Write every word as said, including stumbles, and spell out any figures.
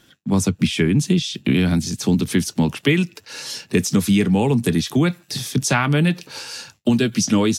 was etwas Schönes ist. Wir haben es jetzt hundertfünfzig Mal gespielt, jetzt noch vier Mal und dann ist gut für zehn Monate. Und etwas Neues